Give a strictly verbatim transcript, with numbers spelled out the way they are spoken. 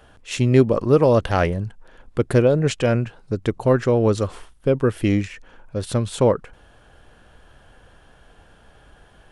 She knew but little Italian, but could understand that the cordial was a febrifuge of some sort.